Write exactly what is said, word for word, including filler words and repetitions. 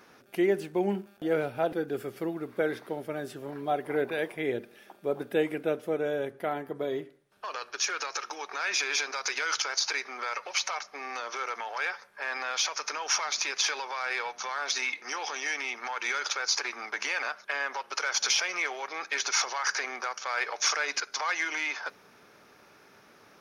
Keertsboen, je had de vervroegde persconferentie van Mark Rutte ook gehoord. Wat betekent dat voor de K N K B? Nou, dat betekent dat er goed nieuws is en dat de jeugdwedstrijden weer opstarten worden mooi. En uh, zat het er nou vast, het zullen wij op woensdag negen juni met de jeugdwedstrijden beginnen. En wat betreft de senioren is de verwachting dat wij op vrijdag twee juli